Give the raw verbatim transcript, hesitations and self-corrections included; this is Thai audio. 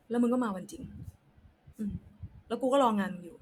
แล้วมึงก็มาวันจริงอืมแล้วกูก็รองานมึงอยู่